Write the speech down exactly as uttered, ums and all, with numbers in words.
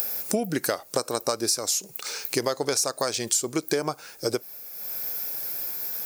pública para tratar desse assunto. Quem vai conversar com a gente sobre o tema é o